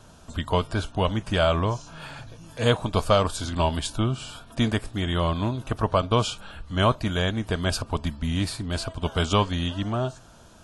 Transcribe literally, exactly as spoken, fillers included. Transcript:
προσωπικότητες που αμή τι άλλο έχουν το θάρρος της γνώμης τους, την τεκμηριώνουν και προπαντός με ό,τι λένε, είτε μέσα από την ποίηση, μέσα από το πεζόδι ήγημα,